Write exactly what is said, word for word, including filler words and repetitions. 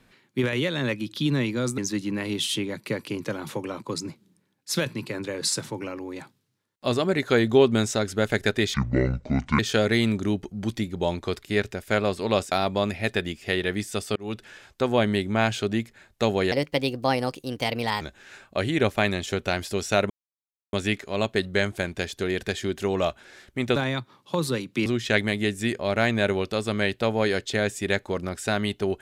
mivel jelenlegi kínai gazda pénzügyi nehézségekkel kénytelen foglalkozni. Szvetnik Endre összefoglalója. Az amerikai Goldman Sachs befektetési bankot és a Rain Group butikbankot kérte fel az olasz A-ban hetedik helyre visszaszorult, tavaly még második, tavaly előtt pedig bajnok Inter Milán. A hír a Financial Times-tól származik, a lap egy benfentestől értesült róla. Mint a hazai pénz újság megjegyzi, a Ryanair volt az, amely tavaly a Chelsea rekordnak számító